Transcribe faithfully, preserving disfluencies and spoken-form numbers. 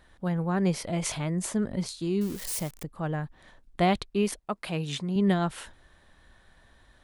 When one is as handsome as you, said the collar, that is occasion enough.